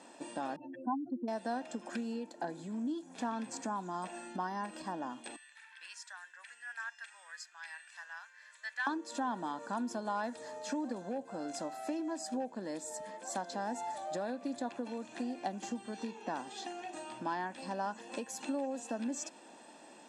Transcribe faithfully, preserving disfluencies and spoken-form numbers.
stars come together to create a unique dance drama, Mayar Khela. Based on Rabindranath Tagore's Mayar Khela, the dance drama comes alive through the vocals of famous vocalists such as Jayati Chakraborty and Supratik Das. Mayar Khela explores the mystery